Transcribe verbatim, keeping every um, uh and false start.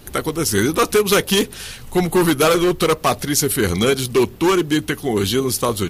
que está acontecendo. E nós temos aqui como convidada a doutora Patrícia Fernandes, doutora em biotecnologia nos Estados Unidos.